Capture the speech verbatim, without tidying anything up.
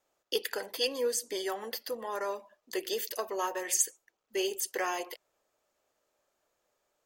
It continues beyond tomorrow, the gift of lovers waits bright